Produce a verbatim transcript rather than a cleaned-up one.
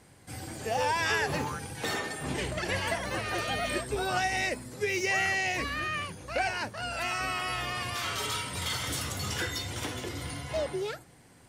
Touré, fuyez! Ah, ah. Eh bien,